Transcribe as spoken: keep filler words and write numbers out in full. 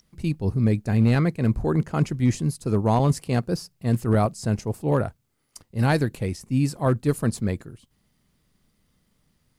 people who make dynamic and important contributions to the Rollins campus and throughout Central Florida. In either case, these are difference makers.